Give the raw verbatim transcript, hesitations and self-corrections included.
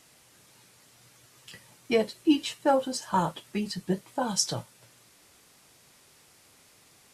Yet each felt his heart beat a bit faster.